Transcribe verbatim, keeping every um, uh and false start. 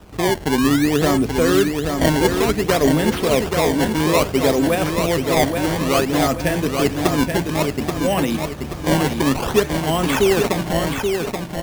For the new year here on the third, and it looks like we got a wind swell called look. We got a west north wind right now, ten to fifteen, ten to twenty, and it's going to shift onshore, some onshore, some